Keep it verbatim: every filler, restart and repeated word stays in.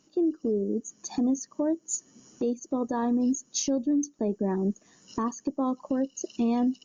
This includes tennis courts, baseball diamonds, children's playgrounds, basketball courts, and